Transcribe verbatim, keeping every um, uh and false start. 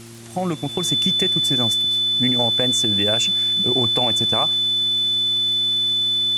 Prendre le contrôle, c'est quitter toutes ces instances. L'Union européenne, C E D H, OTAN, et cetera.